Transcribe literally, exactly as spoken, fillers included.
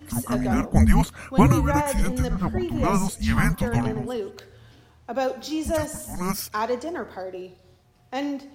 A caminar con Dios, van a haber accidentes desafortunados y eventos dolorosos. About Jesus at a dinner party, and